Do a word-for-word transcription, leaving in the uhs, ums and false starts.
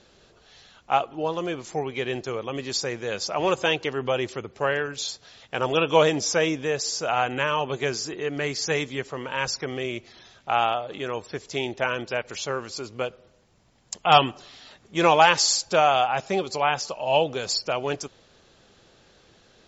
Uh, well, let me, before we get into it, let me just say this. I want to thank everybody for the prayers. And I'm going to go ahead and say this uh, now because it may save you from asking me, uh, you know, fifteen times after services. But, um, you know, last, uh, I think it was last August, I went to